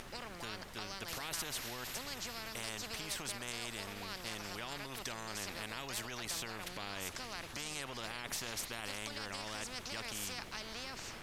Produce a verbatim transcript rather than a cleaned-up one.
the, the, the process worked, and peace was made, and, and we all moved on, and, and I was really served by being able to access that anger and all that yucky